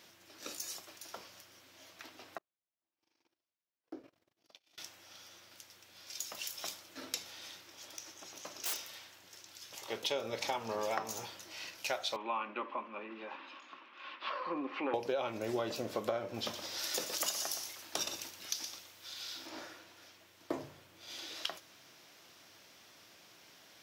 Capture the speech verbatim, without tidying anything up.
I could turn the camera around. The cats are lined up on the uh, on the floor behind me, waiting for bones.